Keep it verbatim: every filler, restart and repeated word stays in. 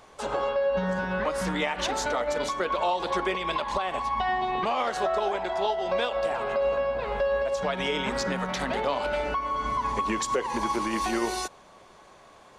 Once the reaction starts, it'll spread to all the tribinium in the planet. Mars will go into global meltdown. That's why the aliens never turned it on. And you expect me to believe you?